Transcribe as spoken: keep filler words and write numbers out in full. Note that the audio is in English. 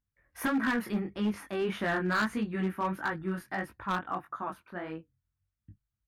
Sometimes in East Asia, Nazi uniforms are used as part of cosplay.